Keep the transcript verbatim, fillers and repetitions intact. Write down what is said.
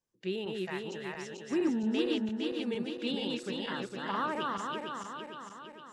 being factors. We made human beings with our bodies.